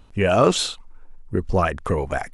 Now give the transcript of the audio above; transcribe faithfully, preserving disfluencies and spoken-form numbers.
"Yes," replied Krovac.